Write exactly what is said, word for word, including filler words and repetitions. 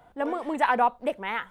แล้วมึงมึงจะ adopt เด็กไหมอะ